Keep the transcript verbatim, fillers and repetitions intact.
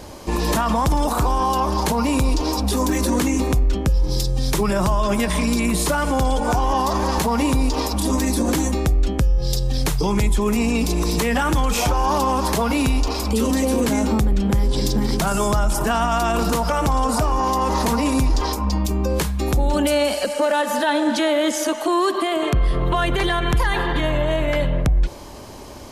تمامو خاک کنی تو میدونی، گونه های خیسم و پاک کنی تو میدونی، تو میتونی دلمو شاد کنی تو میدونی، منو از درد و غم آزاد کنی. خونه پر از رنج سکوته، وای دلم تنگه